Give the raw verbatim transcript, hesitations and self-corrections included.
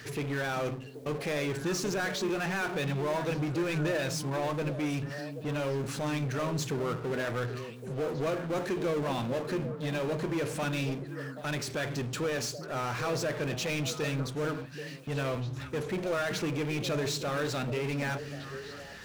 figure out, okay, if this is actually going to happen and we're all going to be doing this, and we're all going to be, you know, flying drones to work or whatever, what what, what could go wrong? What could, you know, what could be a funny, unexpected twist? Uh, how's that going to change things? What are, you know, if people are actually giving each other stars on dating apps,